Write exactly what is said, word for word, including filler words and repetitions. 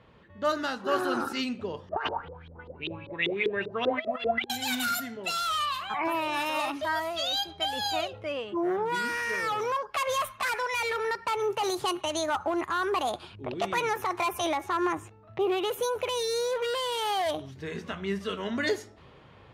Dos más dos son cinco. Increíble, soy buenísimo. ¿Sabes? Es inteligente. Wow, nunca había estado un alumno tan inteligente. Digo, un hombre. Porque pues nosotras sí lo somos. Pero eres increíble. ¿Ustedes también son hombres?